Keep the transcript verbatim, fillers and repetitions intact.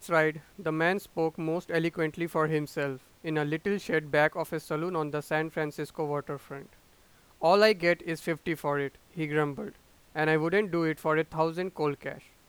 That's right, the man spoke most eloquently for himself, in a little shed back of a saloon on the San Francisco waterfront. All I get is fifty for it, he grumbled, and I wouldn't do it for a thousand cold cash.